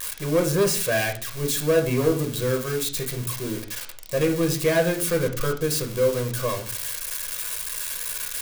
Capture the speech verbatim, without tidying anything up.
It was this fact which led the old observers to conclude that it was gathered for the purpose of building Kong.